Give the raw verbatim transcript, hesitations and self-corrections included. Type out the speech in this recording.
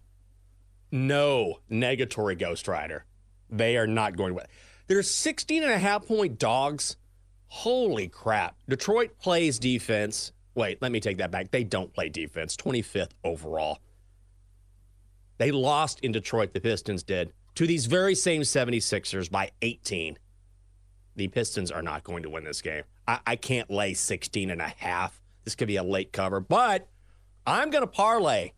No, negatory Ghost Rider. They are not going to win. They're sixteen and a half point dogs. Holy crap. Detroit plays defense. Wait, let me take that back. They don't play defense. twenty-fifth overall. They lost in Detroit, the Pistons did, to these very same seventy-sixers by eighteen. The Pistons are not going to win this game. I, I can't lay sixteen and a half. This could be a late cover, but I'm going to parlay